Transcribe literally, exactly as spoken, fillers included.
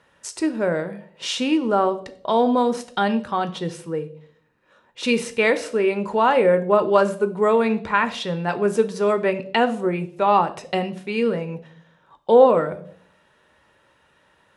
To her, she loved almost unconsciously. She scarcely inquired what was the growing passion that was absorbing every thought and feeling, or